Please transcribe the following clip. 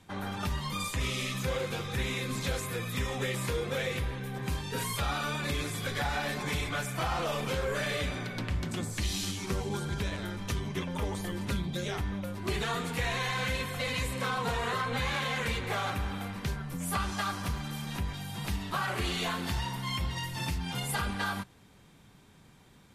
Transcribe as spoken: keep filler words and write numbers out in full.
Seeds were the dreams just a few ways away. The sun is the guide, we must follow the rain. The sea rose there to the coast of India. We don't care if they discover America. Santa Maria, Santa